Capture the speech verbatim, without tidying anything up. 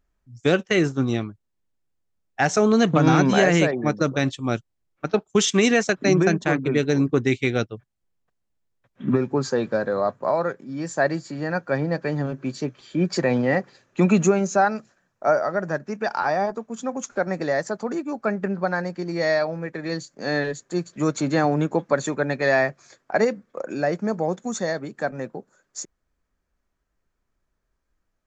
व्यर्थ है इस दुनिया में। ऐसा उन्होंने बना हम्म, दिया है ऐसा एक, ही है मतलब मतलब। बेंचमार्क। मतलब खुश नहीं रह सकता इंसान चाह बिल्कुल के भी अगर बिल्कुल। इनको देखेगा तो। बिल्कुल सही कह रहे हो आप। और ये सारी चीजें ना कहीं ना कहीं हमें पीछे खींच रही हैं, क्योंकि जो इंसान अ, अगर धरती पे आया है तो कुछ ना कुछ करने के लिए आया है। ऐसा थोड़ी है कि वो कंटेंट बनाने के लिए आया है, वो मटेरियलिस्टिक जो चीजें हैं उन्हीं को परस्यू करने के लिए आया है। अरे लाइफ में बहुत कुछ है अभी करने को।